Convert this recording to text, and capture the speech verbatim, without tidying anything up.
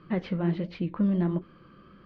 aha kibanja ky'ikumi na mukaaga.